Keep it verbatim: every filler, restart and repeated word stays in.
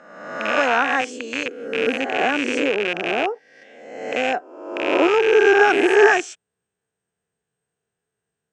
bayağı her şeyi özetleyen bir şey oluyor. Ee, onun burada mesela